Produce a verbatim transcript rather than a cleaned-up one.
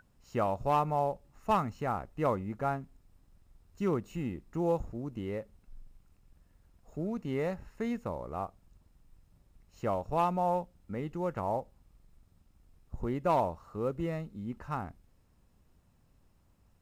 小花猫放下钓鱼竿，就去捉蝴蝶。蝴蝶飞走了，小花猫没捉着。回到河边一看，